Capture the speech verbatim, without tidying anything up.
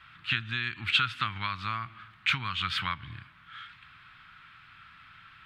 kiedy ówczesna władza czuła, że słabnie.